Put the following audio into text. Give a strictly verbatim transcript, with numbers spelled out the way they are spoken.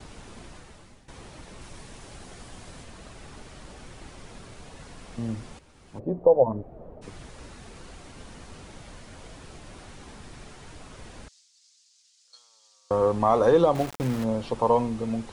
مم. اكيد طبعا. مع العيلة ممكن شطرنج، ممكن